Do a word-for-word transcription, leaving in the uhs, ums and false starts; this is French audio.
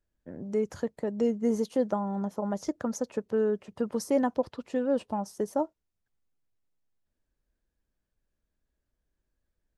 des trucs, des, des études en informatique, comme ça tu peux, tu peux bosser n'importe où tu veux, je pense, c'est ça?